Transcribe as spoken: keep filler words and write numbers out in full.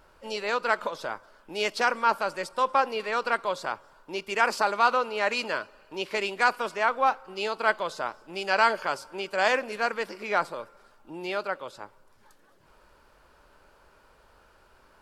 ni de otra cosa, ni echar mazas de estopa, ni de otra cosa, ni tirar salvado, ni harina, ni jeringazos de agua, ni otra cosa, ni naranjas, ni traer, ni dar vecijazos, ni otra cosa.